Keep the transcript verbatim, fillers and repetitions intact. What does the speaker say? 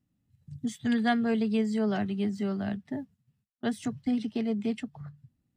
Üstümüzden böyle geziyorlardı, geziyorlardı. Burası çok tehlikeli diye çok